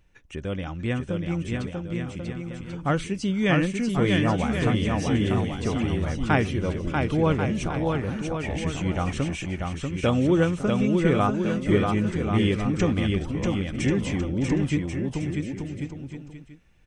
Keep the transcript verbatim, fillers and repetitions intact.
只得两边分兵去见。而实际越人之所以要晚上演戏，就是因为派去的武多人少，只是虚张声势。等吴人分兵去了，越军主力从正面直取吴中军。